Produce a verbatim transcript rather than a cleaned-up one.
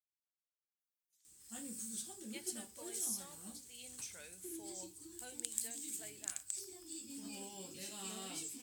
아니 부산도 이렇게 나쁘잖아. The intro for Homie Don't Play That. 어, 내가